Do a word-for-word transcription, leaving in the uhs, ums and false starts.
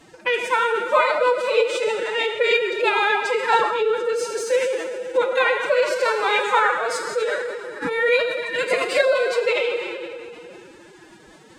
I found a quiet location and I begged God to help me with this decision. What God placed on my heart was clear. Mary, you can kill him today.